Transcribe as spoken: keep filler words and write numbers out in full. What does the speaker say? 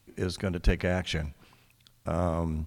is going to take action. Um,